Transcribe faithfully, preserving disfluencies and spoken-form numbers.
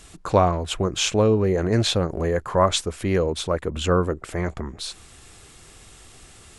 clouds went slowly and insolently across the fields like observant phantoms.